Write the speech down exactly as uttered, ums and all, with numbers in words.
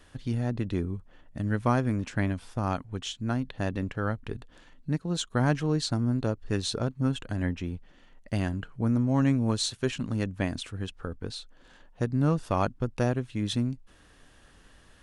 what he had to do, and reviving the train of thought which night had interrupted, Nicholas gradually summoned up his utmost energy, and, when the morning was sufficiently advanced for his purpose, had no thought but that of using